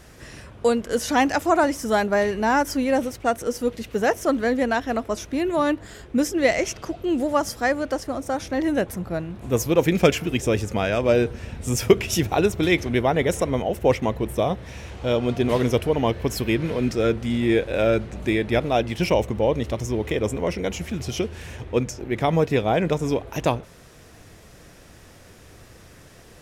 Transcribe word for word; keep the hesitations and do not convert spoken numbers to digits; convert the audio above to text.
Und es scheint erforderlich zu sein, weil nahezu jeder Sitzplatz ist wirklich besetzt. Und wenn wir nachher noch was spielen wollen, müssen wir echt gucken, wo was frei wird, dass wir uns da schnell hinsetzen können. Das wird auf jeden Fall schwierig, sag ich jetzt mal, ja, weil es ist wirklich alles belegt. Und wir waren ja gestern beim Aufbau schon mal kurz da, äh, um mit den Organisatoren noch mal kurz zu reden. Und äh, die, äh, die, die hatten da die Tische aufgebaut. Und ich dachte so, okay, das sind aber schon ganz schön viele Tische. Und wir kamen heute hier rein und dachten so, Alter,